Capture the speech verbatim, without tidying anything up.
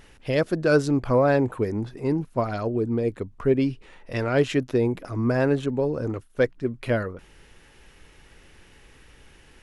Half a dozen palanquins in file would make a pretty, and I should think, a manageable and effective caravan.